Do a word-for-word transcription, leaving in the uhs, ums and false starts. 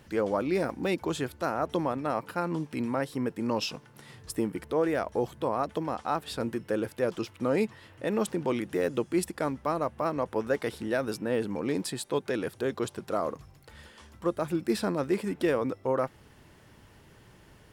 Τη Ουαλία με είκοσι επτά άτομα να χάνουν την μάχη με την νόσο. Στην Βικτόρια οκτώ άτομα άφησαν την τελευταία τους πνοή, ενώ στην πολιτεία εντοπίστηκαν παραπάνω από δέκα χιλιάδες νέες μολύνσεις το τελευταίο εικοσιτετράωρο. Πρωταθλητής αναδείχθηκε ο, ο